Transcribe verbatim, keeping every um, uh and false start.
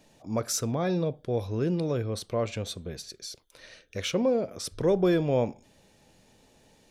максимально поглинула його справжню особистість. Якщо ми спробуємо